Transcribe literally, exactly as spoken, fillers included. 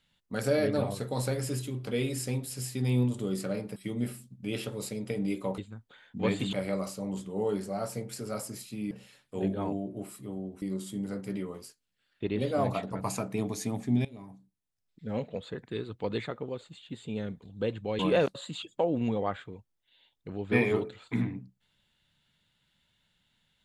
Mas é, não, Legal. você consegue assistir o três sem assistir nenhum dos dois. Você vai, ent- o filme deixa você entender qual que Né? Vou meio que é a assistir. relação dos dois lá, sem precisar assistir o, Legal. o, o, fi- o- os filmes anteriores. E legal, Interessante, cara, pra cara. passar tempo assim é um filme legal. Não, com certeza. Pode deixar que eu vou assistir, sim. É o Bad Boy. É, eu Pode. assisti só um, eu acho. Eu vou ver É, os eu, outros.